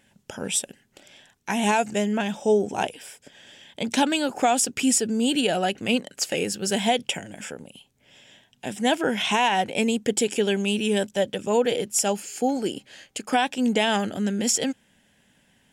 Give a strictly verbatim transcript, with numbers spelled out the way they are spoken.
person. I have been my whole life. And coming across a piece of media like Maintenance Phase was a head-turner for me. I've never had any particular media that devoted itself fully to cracking down on the misinformation